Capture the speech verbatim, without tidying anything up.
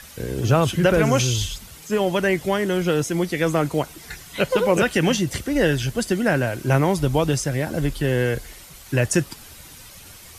Euh, Genre plus D'après pas... moi, je, on va dans les coins, là, je, c'est moi qui reste dans le coin. Ça pour dire que moi, j'ai trippé, je sais pas si t'as vu la, la, l'annonce de boîte de céréales avec euh, la petite